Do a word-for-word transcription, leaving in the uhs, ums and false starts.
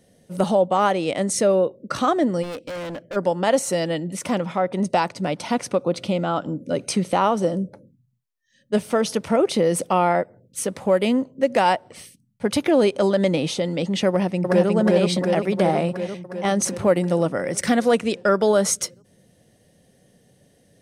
the whole body. And so commonly in herbal medicine, and this kind of harkens back to my textbook, which came out in like two thousand, the first approaches are supporting the gut, particularly elimination, making sure we're having good having elimination good, every day, good, good, good, and supporting the liver. It's kind of like the herbalist